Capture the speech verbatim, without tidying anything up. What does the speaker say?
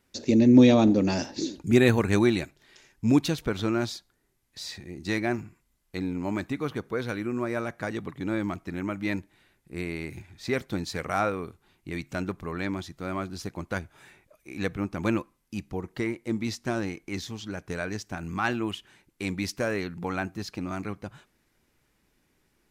tienen muy abandonadas. Mire, Jorge William, muchas personas llegan en momenticos que puede salir uno ahí a la calle, porque uno debe mantener más bien, eh, cierto, encerrado y evitando problemas y todo demás de este contagio. Y le preguntan, bueno, ¿y por qué en vista de esos laterales tan malos, en vista de volantes que no dan resultado,